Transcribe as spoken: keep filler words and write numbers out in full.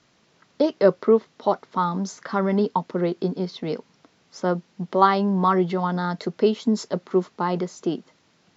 egg-approved pot farms currently operate in Israel, supplying marijuana to patients approved by the state.